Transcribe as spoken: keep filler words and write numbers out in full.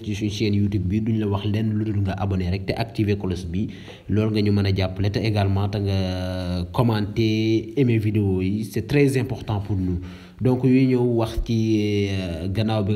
ci suñu chaîne YouTube bi duñ la wax lenn lu dul nga abonné rek te activer cloche bi loolu nga ñu mën a jàppale te également te nga commenter aimer vidéo yi c'est très important pour nous donc yu ñëw wax ci gannaaw bi